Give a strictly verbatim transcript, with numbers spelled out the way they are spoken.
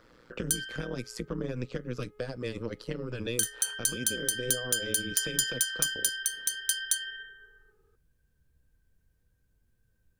who's kind of like Superman, the characters like Batman, who I can't remember their names. I believe they're, they are a same-sex couple.